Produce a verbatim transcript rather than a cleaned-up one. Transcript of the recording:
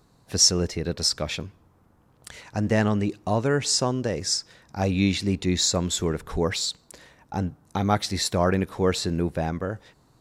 facilitate a discussion. And then on the other Sundays, I usually do some sort of course. And I'm actually starting a course in November.